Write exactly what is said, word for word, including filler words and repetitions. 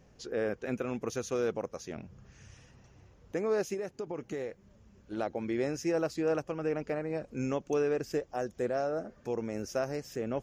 eh, entra en un proceso de deportación. Tengo que decir esto porque la convivencia de la ciudad de Las Palmas de Gran Canaria no puede verse alterada por mensajes xenófobos